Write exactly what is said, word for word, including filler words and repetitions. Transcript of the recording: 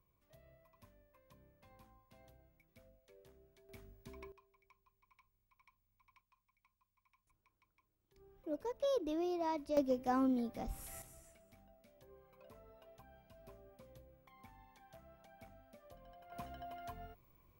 Rukake Diviraja Gaunigas.